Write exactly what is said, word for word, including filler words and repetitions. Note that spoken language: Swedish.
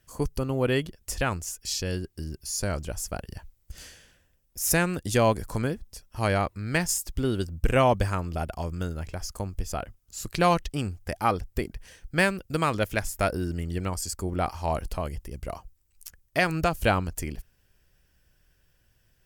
sjuttonårig transtjej i södra Sverige. Sen jag kom ut har jag mest blivit bra behandlad av mina klasskompisar. Såklart inte alltid, men de allra flesta i min gymnasieskola har tagit det bra. Ända fram till